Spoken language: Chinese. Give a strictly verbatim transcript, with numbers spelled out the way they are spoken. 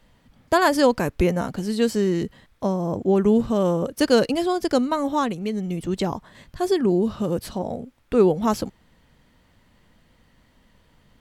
当然是有改编啊，可是就是呃，我如何这个应该说这个漫画里面的女主角，她是如何从对文化什么